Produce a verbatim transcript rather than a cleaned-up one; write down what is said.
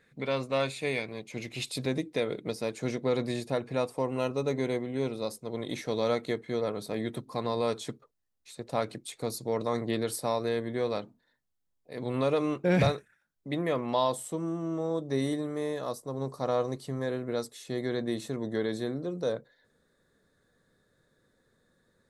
Biraz daha şey, yani çocuk işçi dedik de mesela çocukları dijital platformlarda da görebiliyoruz, aslında bunu iş olarak yapıyorlar. Mesela YouTube kanalı açıp işte takipçi kasıp oradan gelir sağlayabiliyorlar. E bunların Eh, ben bilmiyorum, masum mu değil mi, aslında bunun kararını kim verir biraz kişiye göre değişir, bu görecelidir de.